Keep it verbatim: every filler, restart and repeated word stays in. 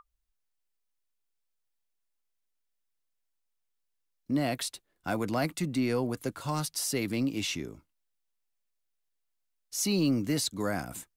Next, I would like to deal with the cost-saving issue. Seeing this graph,